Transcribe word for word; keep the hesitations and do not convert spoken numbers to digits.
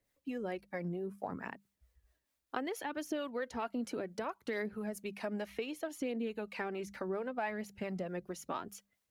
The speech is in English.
If you like our new format. On this episode, we're talking to a doctor who has become the face of San Diego County's coronavirus pandemic response.